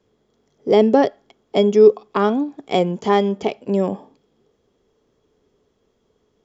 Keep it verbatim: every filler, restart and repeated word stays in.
Lambert Andrew Ang and Tan Teck Neo